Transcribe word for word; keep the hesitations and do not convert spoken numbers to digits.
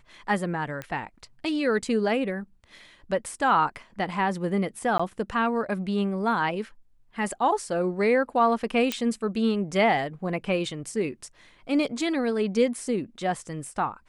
as a matter of fact, a year or two later. But stock that has within itself the power of being live has also rare qualifications for being dead when occasion suits, and it generally did suit Justin's stock.